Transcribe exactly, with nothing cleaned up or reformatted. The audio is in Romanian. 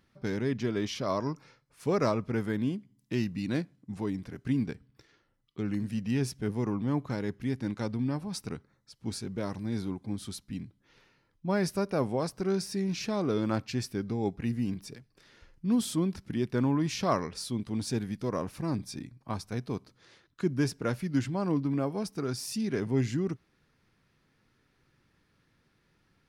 pe regele Charles, fără a-l preveni, ei bine, voi întreprinde. Îl invidiez pe vărul meu care are prieten ca dumneavoastră, spuse bearnezul cu un suspin. Maestatea voastră se înșală în aceste două privințe. Nu sunt prietenul lui Charles, sunt un servitor al Franței, asta e tot. Cât despre a fi dușmanul dumneavoastră, sire, vă jur